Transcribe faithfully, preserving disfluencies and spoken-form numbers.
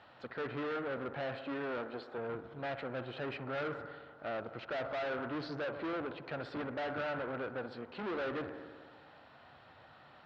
It's occurred here over the past year of just the natural vegetation growth. Uh, the prescribed fire reduces that fuel that you kind of see in the background that, would, that is accumulated.